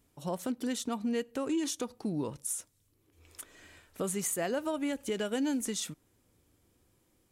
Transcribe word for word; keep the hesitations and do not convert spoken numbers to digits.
Hoffentlich noch nicht, da ist doch kurz. Für sich selber wird jeder sich